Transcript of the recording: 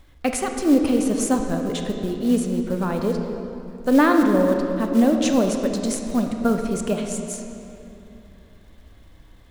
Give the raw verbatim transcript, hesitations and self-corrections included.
Excepting the case of supper, which could be easily provided, the landlord had no choice but to disappoint both his guests.